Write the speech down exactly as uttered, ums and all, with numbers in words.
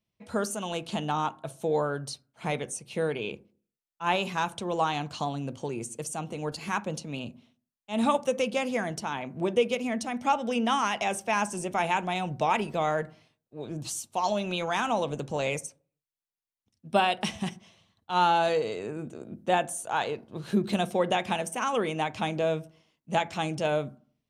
personally cannot afford private security. I have to rely on calling the police if something were to happen to me and hope that they get here in time. Would they get here in time? Probably not as fast as if I had my own bodyguard following me around all over the place. But uh, that's I, who can afford that kind of salary and that kind of that kind of